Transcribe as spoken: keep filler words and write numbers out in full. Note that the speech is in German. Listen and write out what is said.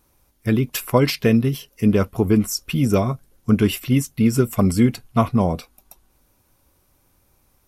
Er liegt vollständig in der Provinz Pisa und durchfließt diese von Süd nach Nord.